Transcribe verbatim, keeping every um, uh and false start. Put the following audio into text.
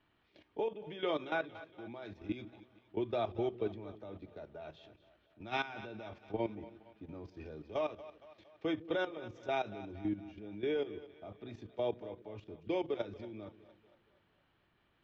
Ou do bilionário que ficou mais rico, ou da roupa de uma tal de Kardashian. Nada da fome que não se resolve. Foi pré-lançada no Rio de Janeiro a principal proposta do Brasil na